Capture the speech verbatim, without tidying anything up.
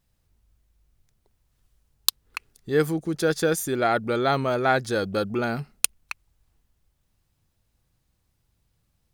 Yevu kutsetse si le agble la me la dze gbegblẽ.